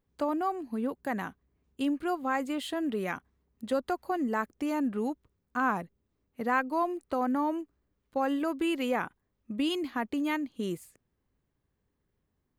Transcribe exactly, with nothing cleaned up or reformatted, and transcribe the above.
ᱛᱚᱱᱚᱢ ᱦᱳᱭᱳᱜ ᱠᱟᱱᱟ ᱤᱢᱯᱨᱳᱵᱷᱟᱭᱡᱮᱥᱚᱱ ᱨᱮᱭᱟᱜ ᱡᱚᱛᱚᱠᱷᱚᱱ ᱞᱟᱹᱠᱛᱤᱭᱟᱱ ᱨᱩᱯ ᱟᱨ ᱨᱟᱜᱚᱢ ᱛᱚᱱᱚᱢᱼᱯᱚᱞᱞᱚᱵᱤ ᱨᱮᱭᱟᱜ ᱵᱤᱱ ᱦᱟᱹᱴᱤᱧᱟᱱ ᱦᱤᱸᱥ ᱾